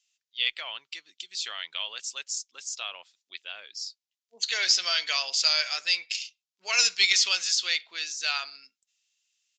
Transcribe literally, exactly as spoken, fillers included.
Yeah, go on. Give give us your own goal. Let's let's let's start off with those. Let's go with some own goals. So I think one of the biggest ones this week was um,